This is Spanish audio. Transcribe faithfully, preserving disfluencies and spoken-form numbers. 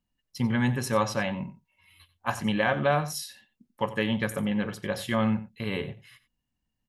Simplemente se basa en asimilarlas por técnicas también de respiración, eh,